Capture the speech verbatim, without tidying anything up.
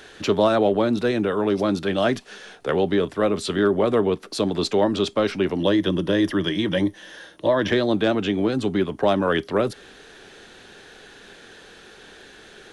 Iowa Wednesday into early Wednesday night. There will be a threat of severe weather with some of the storms, especially from late in the day through the evening. Large hail and damaging winds will be the primary threats.